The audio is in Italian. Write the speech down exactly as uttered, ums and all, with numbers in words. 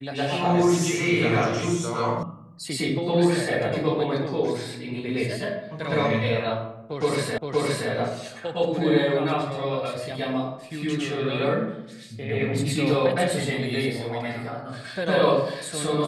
La sciabolsera, giusto? Sì, sì, polsera, tipo come pulse in inglese, però era polsera. Oppure un altro uh, si chiama Future Learn, è un sito, penso sia in inglese o americano, però sono